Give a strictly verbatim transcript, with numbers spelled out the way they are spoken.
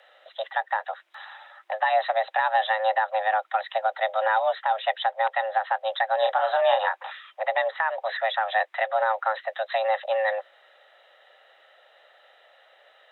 w nich traktatów. Zdaję sobie sprawę, że niedawny wyrok polskiego Trybunału stał się przedmiotem zasadniczego nieporozumienia. Gdybym sam usłyszał, że Trybunał Konstytucyjny w innym